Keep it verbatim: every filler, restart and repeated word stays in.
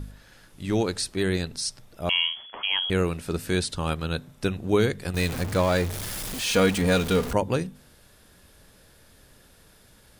your experience uh, heroin for the first time and it didn't work, and then a guy showed you how to do it properly?